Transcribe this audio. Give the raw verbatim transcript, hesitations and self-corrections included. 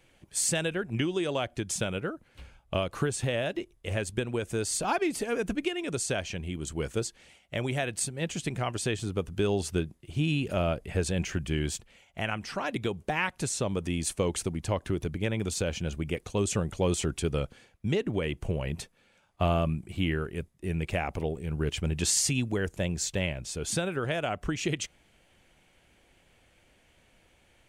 Senator, newly elected Senator uh, Chris Head has been with us. I mean, at the beginning of the session, he was with us, and we had some interesting conversations about the bills that he uh, has introduced. And I'm trying to go back to some of these folks that we talked to at the beginning of the session as we get closer and closer to the midway point um, here it, in the Capitol in Richmond and just see where things stand. So, Senator Head, I appreciate you.